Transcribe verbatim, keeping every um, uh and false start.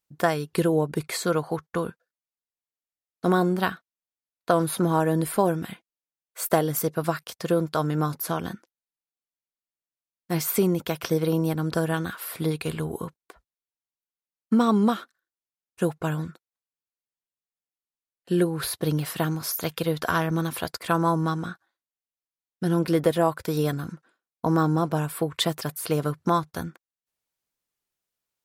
vita i grå byxor och skjortor. De andra, de som har uniformer, ställer sig på vakt runt om i matsalen. När Sinikka kliver in genom dörrarna flyger Lo upp. Mamma, ropar hon. Lo springer fram och sträcker ut armarna för att krama om mamma. Men hon glider rakt igenom och mamma bara fortsätter att sleva upp maten.